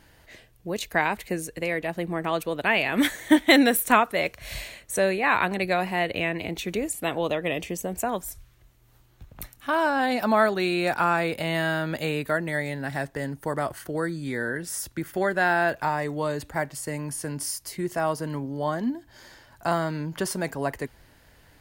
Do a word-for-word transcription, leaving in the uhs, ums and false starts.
witchcraft, because they are definitely more knowledgeable than I am in this topic. So yeah, I'm going to go ahead and introduce them. Well, they're going to introduce themselves. Hi, I'm Arlie. I am a Gardnerian and I have been for about four years. Before that, I was practicing since two thousand one, um, just some eclectic.